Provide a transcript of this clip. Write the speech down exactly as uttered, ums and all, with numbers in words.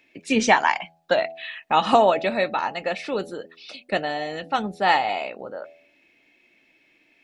记下来，对，然后我就会把那个数字可能放在我的